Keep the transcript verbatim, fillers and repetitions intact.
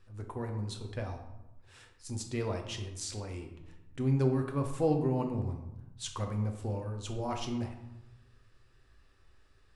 of the Quarryman's Hotel. Since daylight she had slaved, doing the work of a full-grown woman, scrubbing the floors, washing the